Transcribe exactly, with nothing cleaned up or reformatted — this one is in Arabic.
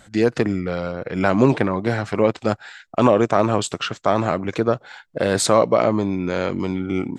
التحديات ال- اللي ممكن أواجهها في الوقت ده أنا قريت عنها واستكشفت عنها قبل كده. آه، سواء بقى من آه، من